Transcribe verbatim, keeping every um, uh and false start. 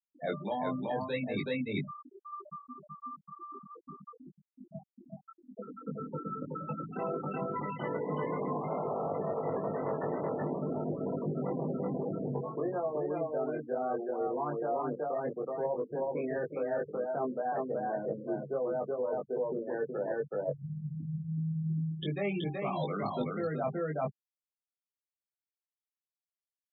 as long as, long as they, need. they need. We know we've done a job where we launch out on strike with twelve or fifteen aircraft, but come back and we still have fifteen aircraft. Today's Fowler is the third up.